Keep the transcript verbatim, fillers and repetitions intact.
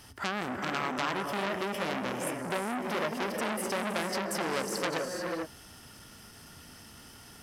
Prime on all body care and candies. Then get a fifteen step bunch of tulips for the